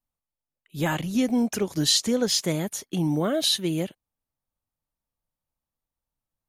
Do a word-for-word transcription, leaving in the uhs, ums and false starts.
Hja rieden troch de stille stêd yn moarnssfear.